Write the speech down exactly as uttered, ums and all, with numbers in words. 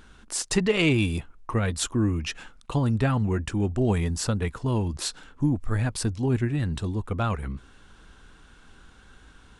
"It's today!" cried Scrooge, calling downward to a boy in Sunday clothes, who perhaps had loitered in to look about him.